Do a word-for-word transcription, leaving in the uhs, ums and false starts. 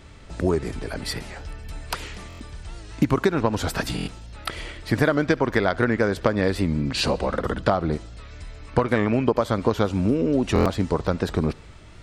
pueden de la miseria. ¿Y por qué nos vamos hasta allí? Sinceramente porque la crónica de España es insoportable, porque en el mundo pasan cosas mucho más importantes que nuestro